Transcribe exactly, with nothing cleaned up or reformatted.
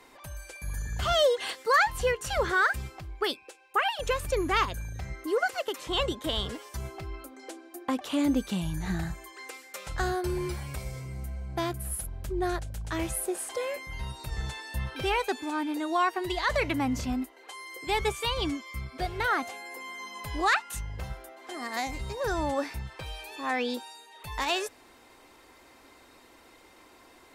Hey, Blonde's here too, huh? Wait, why are you dressed in red? You look like a candy cane. A candy cane, huh? Um, that's not our sister? They're the Blonde and Noir from the other dimension. They're the same, but not. What? Uh, ooh. Sorry. I...